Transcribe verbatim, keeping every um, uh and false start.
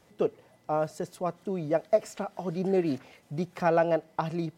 uh, sesuatu yang extraordinary di kalangan ahli